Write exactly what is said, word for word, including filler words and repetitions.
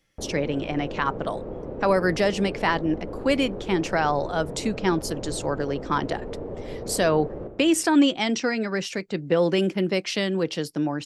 trading in a Capitol. However, Judge McFadden acquitted Cantrell of two counts of disorderly conduct. So based on the entering a restricted building conviction, which is the more